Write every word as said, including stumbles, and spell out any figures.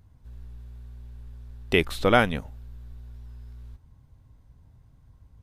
Texto al año.